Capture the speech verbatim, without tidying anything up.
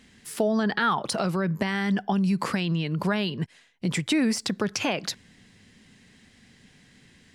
fallen out over a ban on Ukrainian grain, introduced to protect